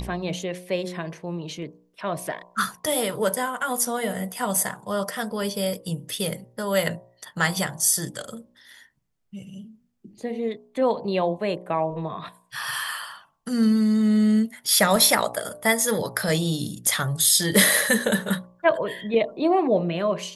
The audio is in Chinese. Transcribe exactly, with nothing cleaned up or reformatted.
方也是非常出名，是跳伞啊。对，我知道澳洲有人跳伞，我有看过一些影片，所以我也蛮想试的。嗯。这是就你有畏高吗？嗯，小小的，但是我可以尝试。那我也因为我没有